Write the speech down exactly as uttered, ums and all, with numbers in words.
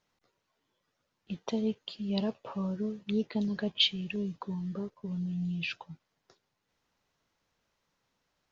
Itariki ya raporo y igenagaciro igomba kubamenyeshwa